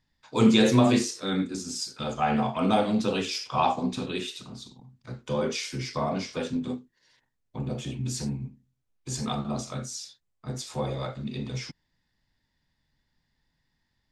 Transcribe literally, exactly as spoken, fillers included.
Und jetzt mache ich ähm, ist es äh, reiner Online-Unterricht, Sprachunterricht, also äh, Deutsch für Spanischsprechende und natürlich ein bisschen, bisschen anders als, als vorher in, in der Schule.